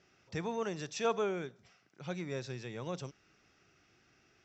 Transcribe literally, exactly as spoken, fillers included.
대부분은 이제 취업을 하기 위해서 이제 영어 점